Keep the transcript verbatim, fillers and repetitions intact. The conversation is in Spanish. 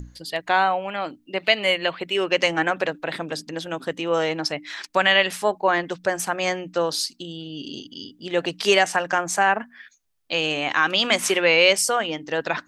O sea, cada uno, depende del objetivo que tenga, ¿no? Pero, por ejemplo, si tienes un objetivo de, no sé, poner el foco en tus pensamientos y, y- y lo que quieras alcanzar, eh, a mí me sirve eso y entre otras